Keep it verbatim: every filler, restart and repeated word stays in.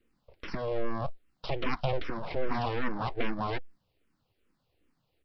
to, to get into who they are and what they want.